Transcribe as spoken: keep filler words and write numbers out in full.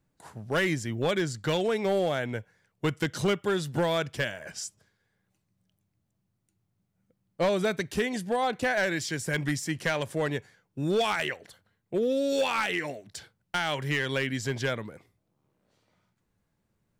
Crazy. What is going on with the Clippers broadcast? Oh, is that the Kings broadcast? It's just N B C California. Wild. Wild out here, ladies and gentlemen.